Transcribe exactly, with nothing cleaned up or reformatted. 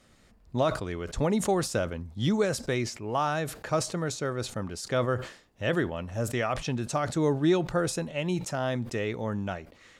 Luckily, with twenty-four seven U S-based live customer service from Discover, everyone has the option to talk to a real person anytime, day or night.